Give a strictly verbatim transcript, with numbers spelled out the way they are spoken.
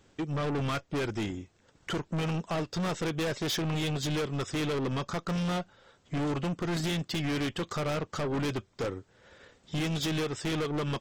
malumat berdi. Türkmenin altın asrı bäsleşiginiň ýeňjilerini hylagylamak hakynda ýurdun prezidenti ýöreýte karar kabul edipdir. Ýeňjiler hylagylamak